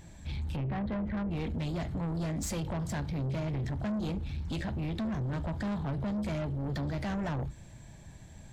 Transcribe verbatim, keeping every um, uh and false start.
期間將參與美日澳印四國集團嘅聯合軍演，以及與東南亞國家海軍嘅互動嘅交流。